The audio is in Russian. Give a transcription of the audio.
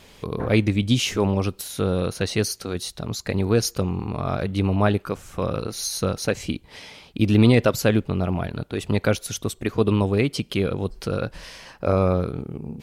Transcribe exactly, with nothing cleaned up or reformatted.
Аида Ведищева может соседствовать там, с Канье Уэстом, а Дима Маликов с Софи. И для меня это абсолютно нормально. То есть мне кажется, что с приходом новой этики вот